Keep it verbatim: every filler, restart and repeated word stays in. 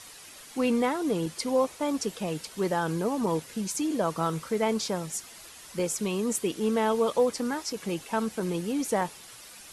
We now need to authenticate with our normal P C logon credentials. This means the email will automatically come from the user